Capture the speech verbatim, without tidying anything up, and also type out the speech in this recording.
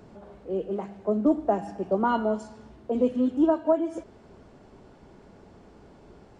eh, las conductas que tomamos, en definitiva, cuál es